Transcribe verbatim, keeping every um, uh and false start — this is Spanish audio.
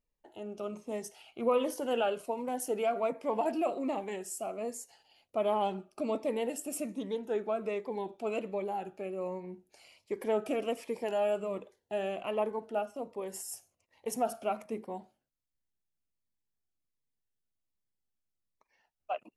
Entonces, igual esto de la alfombra sería guay probarlo una vez, ¿sabes? Para como tener este sentimiento igual de como poder volar, pero yo creo que el refrigerador eh, a largo plazo pues es más práctico.